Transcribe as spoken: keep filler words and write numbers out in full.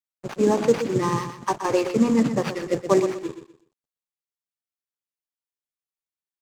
Ha sido asesinada. Aparecen en la estación de policía.